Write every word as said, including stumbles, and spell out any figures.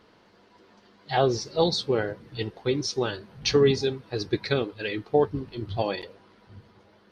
As elsewhere in Queensland, tourism has become an important employer.